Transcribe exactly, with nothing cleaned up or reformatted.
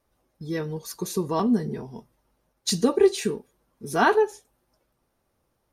Євнух скосував на нього: «Чи добре чув? Зараз?»